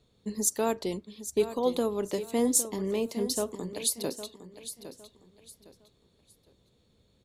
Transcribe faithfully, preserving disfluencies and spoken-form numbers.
In his garden, he called over the fence and made himself understood.